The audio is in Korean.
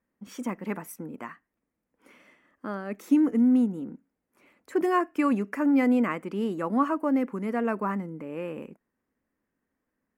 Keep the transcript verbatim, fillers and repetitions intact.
시작을 해봤습니다. 어, 김은미님, 초등학교 육 학년인 아들이 영어 학원에 보내달라고 하는데